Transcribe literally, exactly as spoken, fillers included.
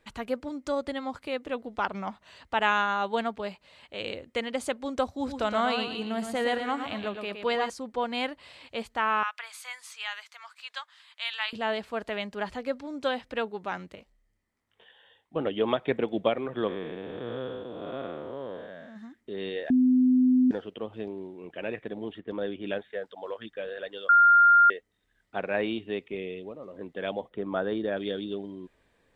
¿Hasta qué punto tenemos que preocuparnos para, bueno, pues eh, tener ese punto justo, justo ¿no? ¿no? Y, y no excedernos en lo que pueda suponer esta presencia de este mosquito en la isla de Fuerteventura? ¿Hasta qué punto es preocupante? Bueno, yo más que preocuparnos, lo uh-huh. eh, nosotros en Canarias tenemos un sistema de vigilancia entomológica desde el año dos mil, a raíz de que, bueno, nos enteramos que en Madeira había habido un